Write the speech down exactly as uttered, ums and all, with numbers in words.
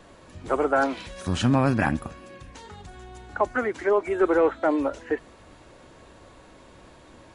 Dobar dan. Slušamo vas, Branko. Kao prvi prilog izabrao sam